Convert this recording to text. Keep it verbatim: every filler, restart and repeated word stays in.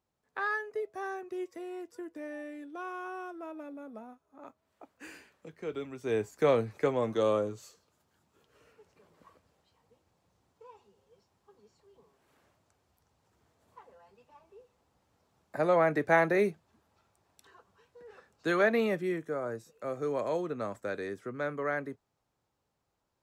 Andy Pandy's here today, la la la la la. I couldn't resist. Go on, come on, guys. There he is, on his swing. Hello, Andy Pandy. Hello, Andy Pandy. Do any of you guys, or who are old enough, that is, remember Andy